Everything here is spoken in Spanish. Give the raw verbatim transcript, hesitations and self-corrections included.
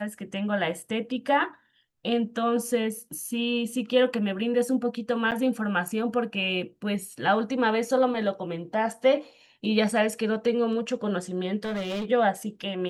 sabes que tengo la estética. Entonces, sí, sí quiero que me brindes un poquito más de información porque pues la última vez solo me lo comentaste y ya sabes que no tengo mucho conocimiento de ello, así que me